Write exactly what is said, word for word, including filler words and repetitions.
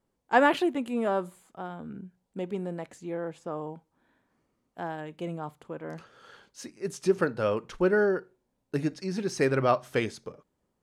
I'm actually thinking of um, maybe in the next year or so uh, getting off Twitter. See, it's different though. Twitter, like it's easy to say that about Facebook.